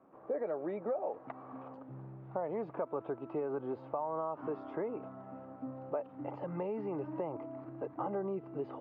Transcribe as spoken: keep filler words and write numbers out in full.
they're going to regrow. All right, here's a couple of turkey tails that are just falling off this tree. But it's amazing to think that underneath this